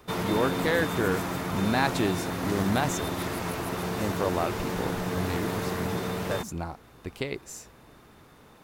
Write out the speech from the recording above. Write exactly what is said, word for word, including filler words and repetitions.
your character matches your message. And for a lot of people, maybe that's not the case.